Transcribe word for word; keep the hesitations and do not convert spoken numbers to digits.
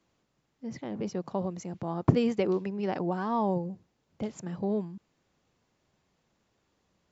describe a place you call home in Singapore a place that will make me like !wow! that's my home